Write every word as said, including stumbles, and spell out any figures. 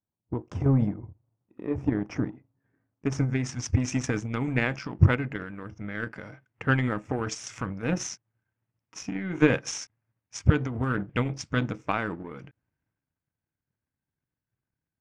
will kill you if you're a tree. This invasive species has no natural predator in North America, turning our forests from this to this. Spread the word, don't spread the firewood.